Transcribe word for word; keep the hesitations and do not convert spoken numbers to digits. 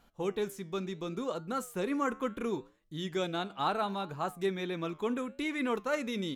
Hotel ಸಿಬ್ಬಂದಿ ಬಂದು ಅದ್ನ ಸರಿ ಮಾಡ್ಕೊಟ್ರು. ಈಗ ನಾನ್ ಆರಾಮಾಗ್ ಹಾಸ್ಗೆ ಮೇಲೆ ಮಲ್ಕೊಂಡು ಟಿವಿ ನೋಡ್ತಾ ಇದೀನಿ.